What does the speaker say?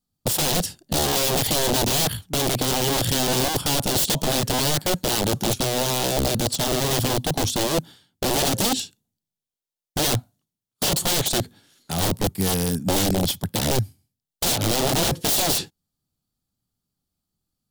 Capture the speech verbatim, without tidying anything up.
feit. En uh, we gingen die dag, denk ik, aan de G M gaat en stappen mee te maken. Nou, dat is wel, uh, dat zal wel even in de toekomst hebben. Maar wat het is, ja, groot vraagstuk. Nou, hopelijk uh, de Nederlandse partijen. Ja, dat is precies.